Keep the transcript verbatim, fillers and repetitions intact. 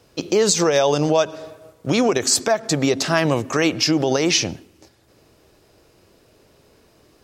Israel in what we would expect to be a time of great jubilation.